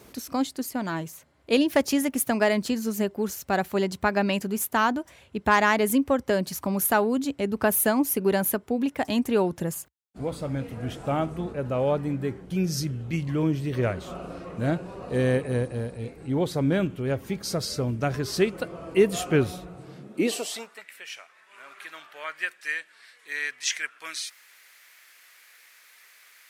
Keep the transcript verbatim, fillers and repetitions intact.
direitos constitucionais. Ele enfatiza que estão garantidos os recursos para a folha de pagamento do Estado e para áreas importantes como saúde, educação, segurança pública, entre outras. O orçamento do Estado é da ordem de quinze bilhões de reais, né? É, é, é, e o orçamento é a fixação da receita e despesa. Isso sim tem que fechar, né? O que não pode é ter é, discrepância.